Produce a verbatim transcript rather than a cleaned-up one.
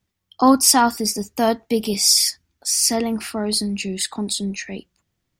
Old South is the third biggest selling frozen juice concentrate.